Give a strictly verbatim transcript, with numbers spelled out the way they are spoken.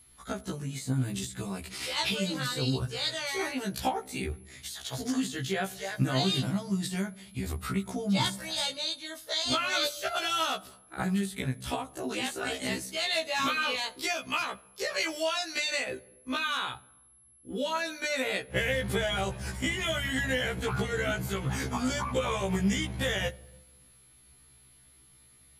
hook up to Lisa and I just go like, hey, Lisa, honey, what? She can't even talk to you. You're such a loser, Jeff. Jeffrey? No, you're not a loser. You have a pretty cool Jeffrey, mustache. I made your favorite. Mom, shut up. I'm just going to talk to Lisa. Jeffrey, and there's dinner down Mom, here. Give, Mom, give me one minute. Ma, one minute. Hey, pal, you know you're going to have to put on some lip balm and eat that.